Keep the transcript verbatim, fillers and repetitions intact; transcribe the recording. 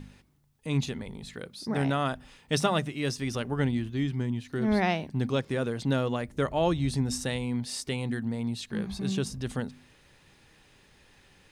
ancient manuscripts. Right. They're not, it's not like the E S V is like, we're going to use these manuscripts, right. neglect the others. No, like they're all using the same standard manuscripts. Mm-hmm. It's just a different.